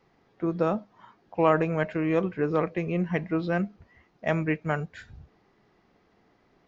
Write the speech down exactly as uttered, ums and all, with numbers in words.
to the cladding material, resulting in hydrogen embrittlement.